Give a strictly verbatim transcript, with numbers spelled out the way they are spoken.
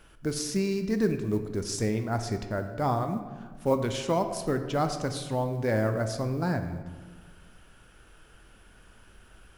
The sea didn't look the same as it had done, for the shocks were just as strong there as on land.